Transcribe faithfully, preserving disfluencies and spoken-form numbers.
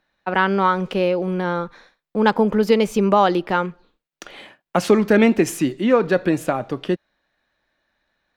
avranno anche un, una conclusione simbolica. Assolutamente sì. Io ho già pensato che